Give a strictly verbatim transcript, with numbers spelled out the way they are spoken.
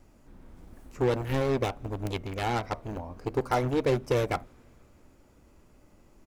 ชวนให้แบบหงุดหงิดอีกแล้วครับคุณหมอคือทุกครั้งที่ไปเจอกับ